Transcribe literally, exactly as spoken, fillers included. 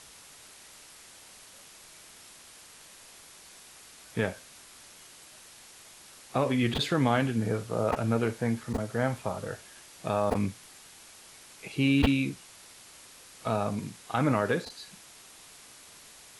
Yeah. Oh, you just reminded me of uh, another thing from my grandfather. Um, he, um, I'm an artist,